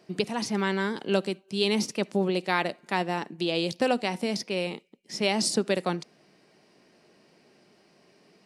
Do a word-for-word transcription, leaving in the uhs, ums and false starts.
empieza la semana, lo que tienes que publicar cada día. Y esto lo que hace es que seas súper consciente